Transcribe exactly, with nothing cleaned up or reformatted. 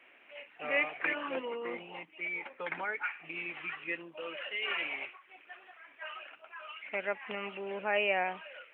Sabi kasi ni Tito Mark, bibigyan daw siya eh. Sarap ng buhay ah.